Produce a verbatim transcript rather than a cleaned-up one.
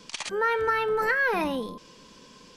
My, my, my!